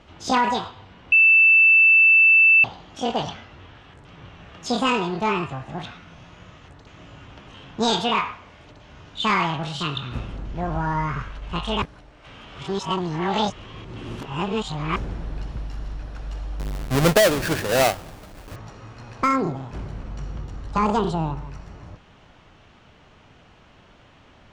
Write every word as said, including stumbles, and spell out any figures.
萧剑，支队长，七三零专案组组长。你也知道，少爷不是擅长的。如果他知道你的名位，那什么？你们到底是谁啊？帮你的人，条件是。